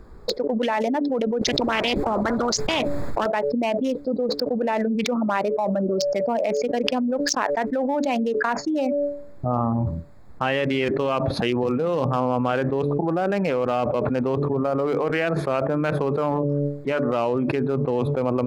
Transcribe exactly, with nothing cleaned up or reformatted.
दोस्तों को बुला लेना, थोड़े बहुत जो तुम्हारे कॉमन दोस्त हैं, और बाकी मैं भी एक दो दोस्तों को बुला लूंगी जो हमारे कॉमन दोस्त है। तो ऐसे करके हम लोग सात आठ लोग हो जाएंगे, काफी है। हाँ हाँ यार, ये तो आप सही बोल रहे हो। हम हमारे दोस्त को बुला लेंगे और आप अपने दोस्त को बुला लोगे। और यार साथ में मैं सोच रहा हूँ यार, राहुल के जो दोस्त है मतलब